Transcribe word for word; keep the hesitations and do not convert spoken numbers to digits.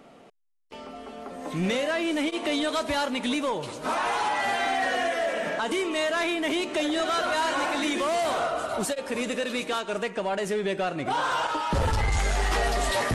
मेरा ही नहीं कईयों का प्यार निकली वो, अजी मेरा ही नहीं कईयों का प्यार निकली वो, उसे खरीद कर भी क्या करते, कबाड़े से भी बेकार निकली।